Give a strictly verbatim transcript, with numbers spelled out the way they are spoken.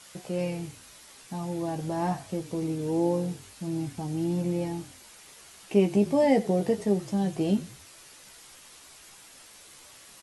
que a jugar básquet, voleibol, con mi familia. ¿Qué tipo de deportes te gustan a ti?